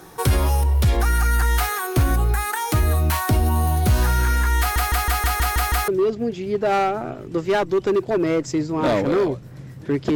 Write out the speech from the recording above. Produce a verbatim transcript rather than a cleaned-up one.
Mesmo dia da, do viaduto Nicomedes, vocês não, não acham, não? Porque